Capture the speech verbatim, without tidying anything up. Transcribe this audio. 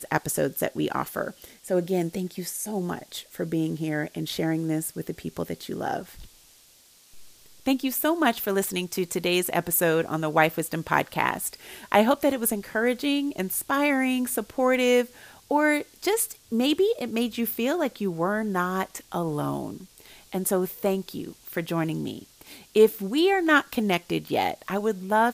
episodes that we offer. So again, thank you so much for being here and sharing this with the people that you love. Thank you so much for listening to today's episode on the Wife Wisdom Podcast. I hope that it was encouraging, inspiring, supportive, or just maybe it made you feel like you were not alone. And so thank you for joining me. If we are not connected yet, I would love